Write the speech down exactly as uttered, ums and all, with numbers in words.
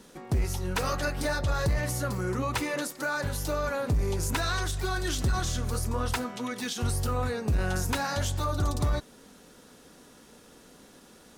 Песня то, как я по рельсам и руки расправив в стороны. Знаю, что не ждешь и, возможно, будешь расстроена. Знаю, что другой